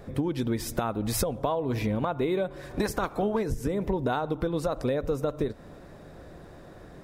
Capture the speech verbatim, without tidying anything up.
do estado de São Paulo, Jean Madeira, destacou o exemplo dado pelos atletas da terceira